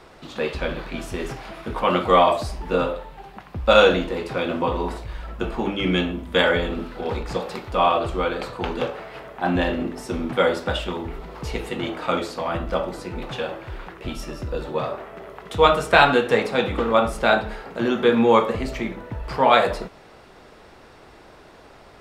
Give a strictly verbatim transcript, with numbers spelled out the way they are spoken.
Daytona pieces, the chronographs, the early Daytona models, the Paul Newman variant or exotic dial as Rolex called it, and then some very special Tiffany co-sign double signature pieces as well. To understand the Daytona, you've got to understand a little bit more of the history prior to